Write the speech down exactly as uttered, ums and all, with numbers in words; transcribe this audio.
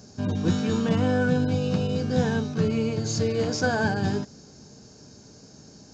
Would you marry me then, please say yes I